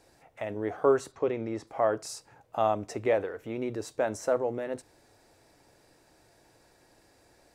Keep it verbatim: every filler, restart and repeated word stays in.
and rehearse putting these parts um, together. If you need to spend several minutes